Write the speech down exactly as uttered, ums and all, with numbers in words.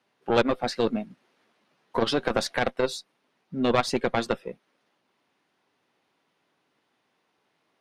problema fàcilment, cosa que Descartes no va ser capaç de fer.